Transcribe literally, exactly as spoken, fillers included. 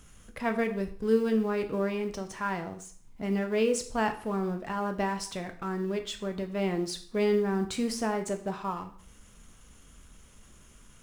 covered with blue and white oriental tiles, and a raised platform of alabaster on which were divans ran round two sides of the hall.